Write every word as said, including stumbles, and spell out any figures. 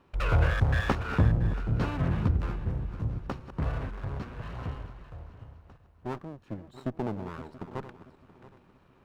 Working to supernormalize the particle.